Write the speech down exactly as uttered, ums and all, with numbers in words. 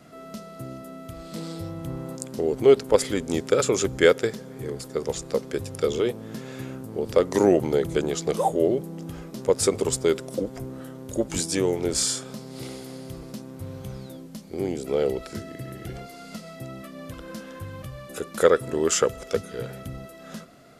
Вот, но это последний этаж, уже пятый. Я вам сказал, что там пять этажей. Вот огромный, конечно, холл. По центру стоит куб. Куб сделан из, ну не знаю, вот как каракулевая шапка такая.